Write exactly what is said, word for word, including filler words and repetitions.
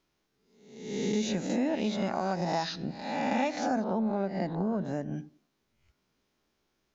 De sjauffeur is in ôfdrachten. Recht foar it ûngelok net goed wurden.